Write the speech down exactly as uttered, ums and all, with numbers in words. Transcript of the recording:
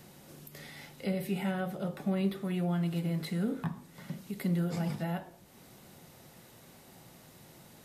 If you have a point where you want to get into, you can do it like that.